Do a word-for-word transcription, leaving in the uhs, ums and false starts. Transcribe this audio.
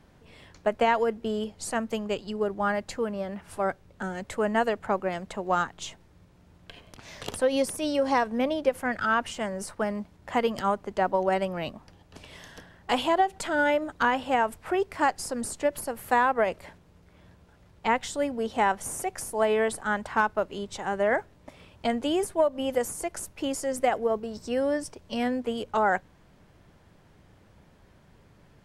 But that would be something that you would want to tune in for uh, to another program to watch. So you see you have many different options when cutting out the double wedding ring. Ahead of time, I have pre-cut some strips of fabric. Actually, we have six layers on top of each other, and these will be the six pieces that will be used in the arc.